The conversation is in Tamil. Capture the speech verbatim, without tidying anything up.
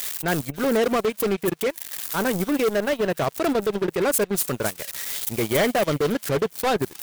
நான் இவ்வளவு நேரமா வெயிட் பண்ணிட்டு இருக்கேன். ஆனா இவங்க என்னன்னா எனக்கு அப்புறம் வந்தவங்களுக்கு எல்லாம் சர்வீஸ் பண்றாங்க. இங்க ஏண்டா வந்தோன்னு கடுப்பாகுது.